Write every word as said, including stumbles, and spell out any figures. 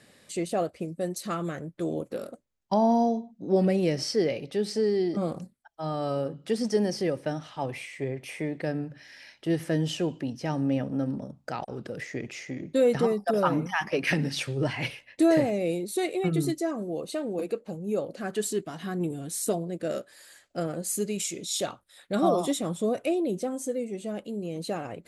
学校的评分差蛮多的。哦，我们也是哎、欸，就是、嗯、呃，就是真的是有分好学区跟就是分数比较没有那么高的学区，对对然后你的房对价可以看得出来。对，对，所以因为就是嗯这样我，像我一个朋友，他就是把他女儿送那个呃私立学校，然后我就哦想说，哎，你这样私立学校一年下来，